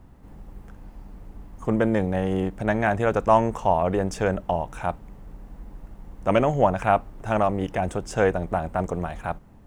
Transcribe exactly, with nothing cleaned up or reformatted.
คุณเป็นหนึ่งในพนักงานที่เราจะต้องขอเรียนเชิญออกครับแต่ไม่ต้องห่วงนะครับทางเรามีการชดเชยต่างๆตามกฎหมายครับ